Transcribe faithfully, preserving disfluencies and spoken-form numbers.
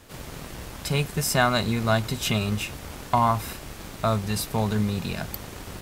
take the sound that you'd like to change off of this folder media.